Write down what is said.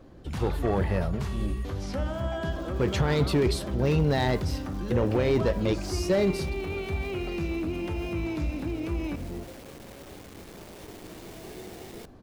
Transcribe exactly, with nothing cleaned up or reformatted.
before him, but trying to explain that in a way that makes sense.